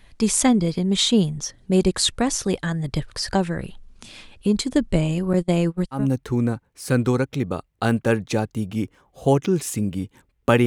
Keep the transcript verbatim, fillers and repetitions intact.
descended in machines made expressly on the Discovery into the bay where they were amna thuna sandorakliba antarjatigi hotelsingi